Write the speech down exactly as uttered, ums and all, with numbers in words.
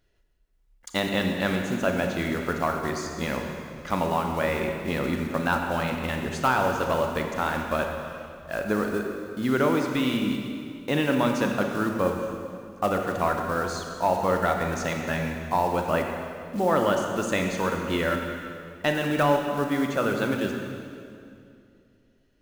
And, and I mean, since I've met you, your photography's, you know, come a long way, you know, even from that point, and your style has developed big time, but uh, there were, you would always be in and amongst a, a group of other photographers, all photographing the same thing, all with like more or less the same sort of gear, and then we'd all review each other's images.